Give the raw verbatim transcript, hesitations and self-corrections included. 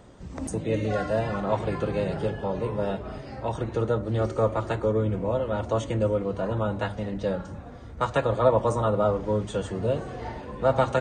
Superligada mana oxirgi turga kelib qoldik va oxirgi turda Bunyodkor Paxtakor o'yini bor va Toshkentda bo'lib o'tadi. Mening taxminimcha Paxtakor g'alaba qozonadi baribir bu uchrashuvda va Paxtakor